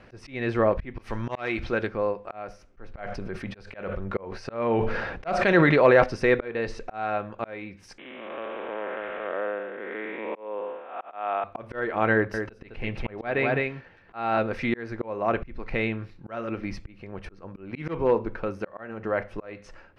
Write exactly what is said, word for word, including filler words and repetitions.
to see in Israel, people from my political uh, perspective, if we just get up and go. So that's kind of really all I have to say about it. Um, I, uh, I'm very honoured that they came to my wedding. Um, a few years ago, a lot of people came, relatively speaking, which was unbelievable because there are no direct flights